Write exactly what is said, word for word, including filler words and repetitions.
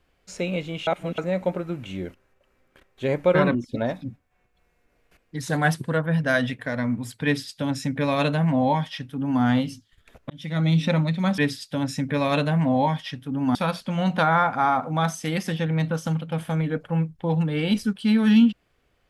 sem a gente fazer a compra do dia. Já reparou Cara, nisso, né? isso é mais pura verdade, cara. Os preços estão assim pela hora da morte e tudo mais. Antigamente era muito mais preços estão assim pela hora da morte e tudo mais. É fácil tu montar a, uma cesta de alimentação para tua família por, por mês do que hoje em dia.